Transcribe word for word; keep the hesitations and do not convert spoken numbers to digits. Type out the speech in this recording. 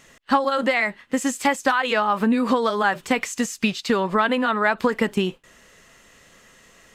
Hello there, this is test audio of a new HoloLive text-to-speech tool running on Replica T.